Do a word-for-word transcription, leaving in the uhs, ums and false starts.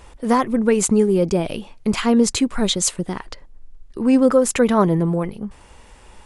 That would waste nearly a day, and time is too precious for that. We will go straight on in the morning.